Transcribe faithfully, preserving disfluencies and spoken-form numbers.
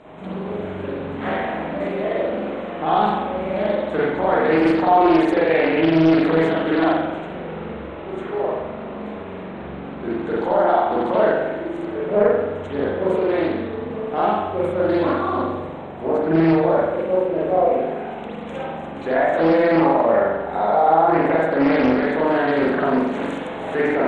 Huh? To the court. They just call you and say, hey, they need to clear something up. Which court? The, the courthouse, the clerk. The clerk? Yeah. What's the name? Huh? What's the name? What's the name of what? The person that called you. Jacqueline or, uh, I don't think that's the name. This one I need to come fix